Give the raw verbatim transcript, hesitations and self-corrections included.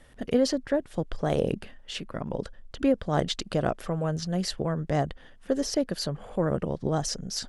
But it is a dreadful plague, she grumbled, to be obliged to get up from one's nice warm bed for the sake of some horrid old lessons.